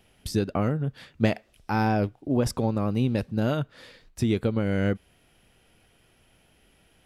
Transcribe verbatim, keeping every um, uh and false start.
épisode un, là. Mais à où est-ce qu'on en est maintenant, tu sais, il y a comme un